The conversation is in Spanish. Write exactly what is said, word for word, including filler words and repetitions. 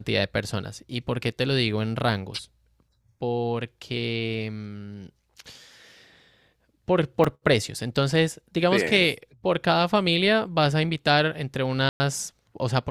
cantidad de personas. ¿Y por qué te lo digo en rangos? Porque... Por, por precios. Entonces, digamos Bien. que por cada familia vas a invitar entre unas... O sea,